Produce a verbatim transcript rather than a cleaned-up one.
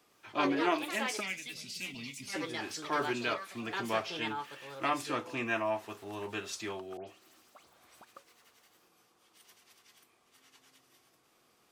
Um, and on the inside of this assembly, you can see that it's carboned up from the combustion. And I'm just going to clean that off with a little bit of steel wool.